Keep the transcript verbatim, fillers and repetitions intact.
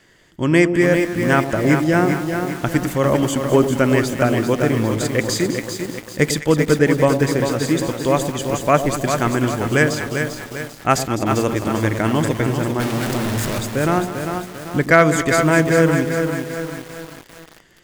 Ο Νέιπιερ είναι από τα ίδια. Αυτή τη φορά όμως οι πόντους ήταν αισθητά λιγότεροι, μόλις έξι. έξι πόντι, πέντε rebound, τέσσερα assist, οκτώ άστοχες προσπάθειες, τρεις χαμένες βολές. Άσχημα τα μετά από τον Αμερικανό, στο παιχνίδι Αρμάνι με τον Αστέρα. Λεκάβιτς και Σνάιντερ.